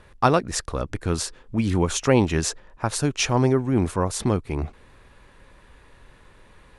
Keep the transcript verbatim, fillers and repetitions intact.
I like this club because we who are strangers have so charming a room for our smoking.